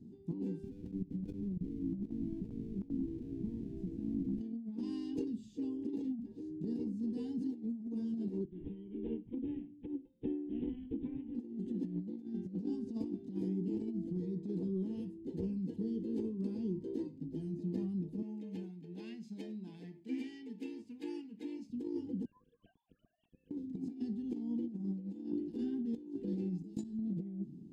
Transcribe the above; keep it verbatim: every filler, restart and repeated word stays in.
Said you love me, I did face, then you do.